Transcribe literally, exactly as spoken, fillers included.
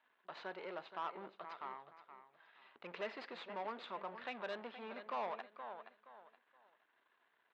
Og så er det ellers bare ud og trave. Den klassiske small talk omkring, hvordan det hele går,